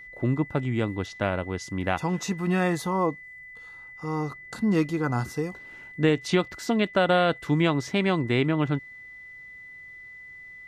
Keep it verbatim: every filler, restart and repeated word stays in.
공급하기 위한 것이다라고 했습니다. 정치 분야에서 어, 큰 얘기가 나왔어요? 네, 지역 특성에 따라 두 명, 세 명, 네 명을 선